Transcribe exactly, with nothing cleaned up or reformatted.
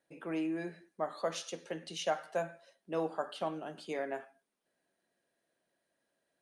gríomhú mar choiste priontaí seachta nó thar cionn an Chéarna.